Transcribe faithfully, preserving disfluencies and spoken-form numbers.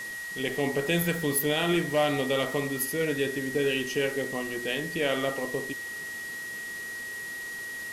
Le competenze funzionali vanno dalla conduzione di attività di ricerca con gli utenti alla prototipazione.